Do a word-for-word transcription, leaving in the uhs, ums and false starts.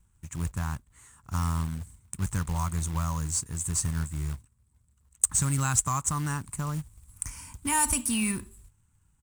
with that, um, with their blog as well as, as this interview. So any last thoughts on that, Kelly? No, I think you